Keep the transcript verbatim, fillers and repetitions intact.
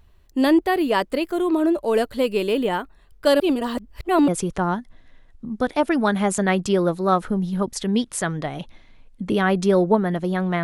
नंतर यात्रेकरू म्हणून ओळखले गेलेल्या As he thought, but everyone has an ideal of love whom he hopes to meet someday, the ideal woman of a young man.